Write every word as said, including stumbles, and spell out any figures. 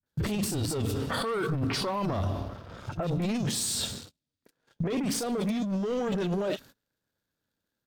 pieces of hurt and trauma, abuse. Maybe some of you more than what